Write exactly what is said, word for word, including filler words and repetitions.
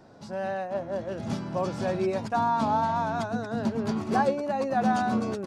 Por ser y estar, la ira y darán.